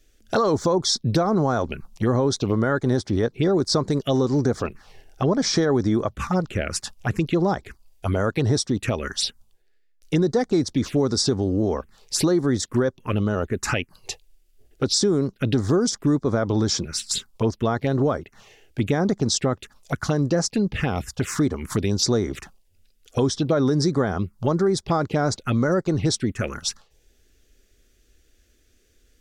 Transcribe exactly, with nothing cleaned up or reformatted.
Hello, folks. Don Wildman, your host of American History Hit, here with something a little different. I want to share with you a podcast I think you'll like, American History Tellers. In the decades before the Civil War, slavery's grip on America tightened. But soon, a diverse group of abolitionists, both black and white, began to construct a clandestine path to freedom for the enslaved. Hosted by Lindsey Graham, Wondery's podcast, American History Tellers,